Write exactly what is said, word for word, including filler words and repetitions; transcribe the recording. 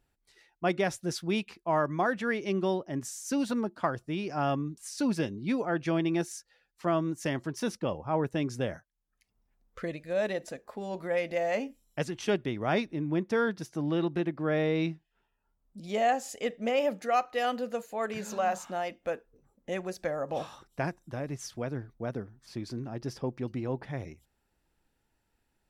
My guests this week are Marjorie Ingle and Susan McCarthy. Um, Susan, you are joining us from San Francisco. How are things there? Pretty good. It's a cool gray day. As it should be, right? In winter, just a little bit of gray. Yes, it may have dropped down to the forties last night, but it was bearable. That that is weather, weather, Susan. I just hope you'll be okay.